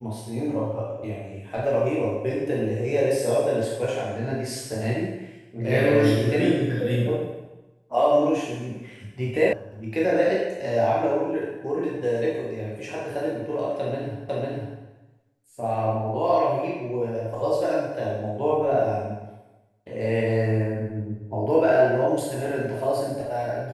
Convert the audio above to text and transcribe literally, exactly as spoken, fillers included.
مصريين ره... يعني حاجة رهيبة. البنت اللي هي لسه واخدة الاسكواش عندنا دي السنة دي، اللي هي نور آه دي تاني الشربيني تقريبا. اه نور الشربيني. دي تاني، دي كده بقت آه عاملة وورلد وورلد ريكورد، يعني مفيش حد خد البطولة أكتر منها أكتر منها. فموضوع رهيب، وخلاص بقى انت الموضوع بقى آه موضوع بقى اللي هو مستمر. انت خلاص انت